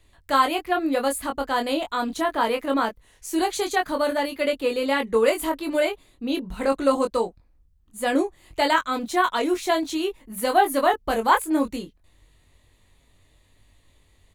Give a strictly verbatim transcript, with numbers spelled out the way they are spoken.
कार्यक्रम व्यवस्थापकाने आमच्या कार्यक्रमात सुरक्षेच्या खबरदारीकडे केलेल्या डोळेझाकीमुळे मी भडकलो होतो. जणू त्याला आमच्या आयुष्यांची जवळजवळ पर्वाच नव्हती!